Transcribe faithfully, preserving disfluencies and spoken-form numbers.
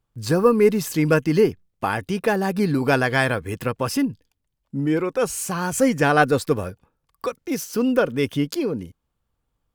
जब मेरी श्रीमतीले पार्टीका लागि लुगा लगाएर भित्र पसिन्, मेरो त सासै जाला जस्तो भयो। कति सुन्दर देखिएकी उनी!